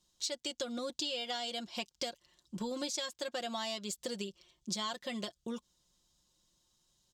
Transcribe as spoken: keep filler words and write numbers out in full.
ലക്ഷത്തി തൊണ്ണൂറ്റിയേഴായിരം ഹെക്ടർ ഭൂമിശാസ്ത്രപരമായ വിസ്തൃതി ജാർഖണ്ഡ് ഉൾ